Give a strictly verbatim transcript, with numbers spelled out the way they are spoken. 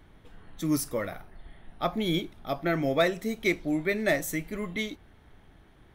Choose করা। আপনি আপনার মোবাইল থেকে পূর্বের ন্যায় সিকিউরিটি